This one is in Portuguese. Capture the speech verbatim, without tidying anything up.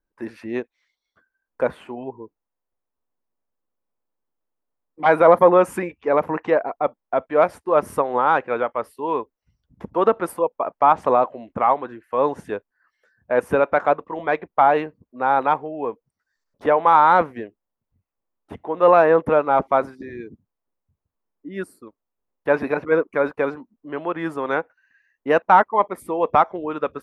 T G, cachorro. Mas ela falou assim, que ela falou que a, a, a pior situação lá que ela já passou, que toda pessoa pa- passa lá com trauma de infância, é ser atacado por um magpie na, na rua, que é uma ave que quando ela entra na fase de isso, que elas, que elas, que elas- que elas memorizam, né? E atacam a pessoa, atacam o olho da pessoa.